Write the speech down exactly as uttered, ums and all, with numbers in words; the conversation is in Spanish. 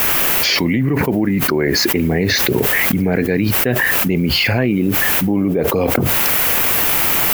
Su libro favorito es El Maestro y Margarita de Mikhail Bulgakov.